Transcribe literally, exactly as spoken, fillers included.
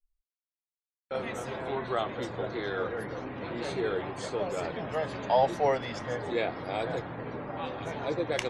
Foreground people here, these here, you've still got all four of these things. Yeah, I think I think I can.